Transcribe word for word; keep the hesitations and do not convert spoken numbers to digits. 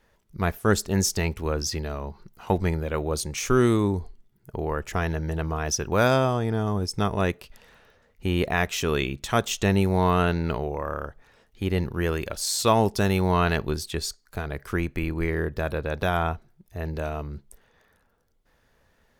my first instinct was, you know, hoping that it wasn't true or trying to minimize it. Well, you know, it's not like he actually touched anyone or he didn't really assault anyone. It was just kind of creepy, weird, da da da da. And um,